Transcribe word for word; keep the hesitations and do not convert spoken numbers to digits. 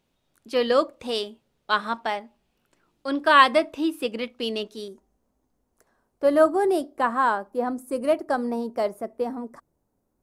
जो लोग थे वहाँ पर उनका आदत थी सिगरेट पीने की। तो लोगों ने कहा कि हम सिगरेट कम नहीं कर सकते, हम